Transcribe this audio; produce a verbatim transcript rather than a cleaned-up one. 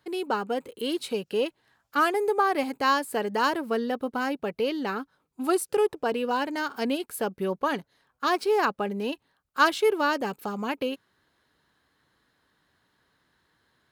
ની બાબત એ છે કે આણંદમાં રહેતા સરદાર વલ્લભભાઈ પટેલના વિસ્તૃત પરિવારના અનેક સભ્યો પણ આજે આપણને આશીર્વાદ આપવા માટે